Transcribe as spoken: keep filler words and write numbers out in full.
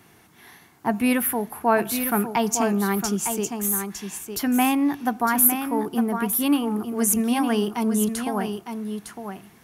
A beautiful quote a beautiful from eighteen ninety-six. To men, the bicycle men, in the, the beginning was merely a new toy. A new toy.